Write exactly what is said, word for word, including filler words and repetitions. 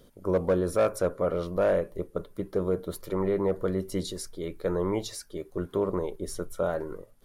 Глобализация порождает и подпитывает устремления политические, экономические, культурные и социальные.